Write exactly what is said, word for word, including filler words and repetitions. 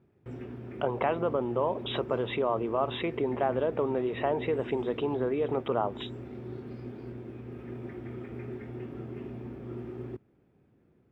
En cas d'abandó, separació o divorci tindrà dret a una llicència de fins a quinze dies naturals.